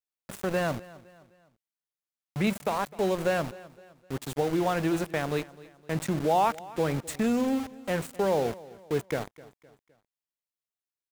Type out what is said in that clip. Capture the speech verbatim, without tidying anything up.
for them. Be thoughtful of them, which is what we want to do as a family, and to walk going to and fro with God.